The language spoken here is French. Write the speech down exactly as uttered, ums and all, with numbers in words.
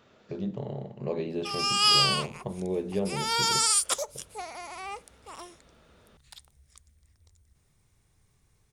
solide dans l'organisation et tout. C'est un, un mot à dire, mais c'est